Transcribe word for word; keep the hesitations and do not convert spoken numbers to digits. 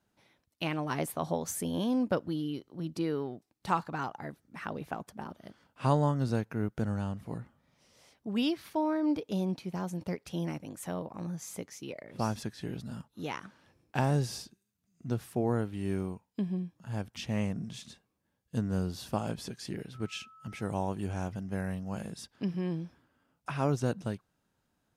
analyze the whole scene, but we we do talk about our how we felt about it. How long has that group been around for? We formed in two thousand thirteen, I think, so almost six years. Five, six years now. Yeah. As the four of you mm-hmm. have changed in those five, six years, which I'm sure all of you have in varying ways, mm-hmm. how does that like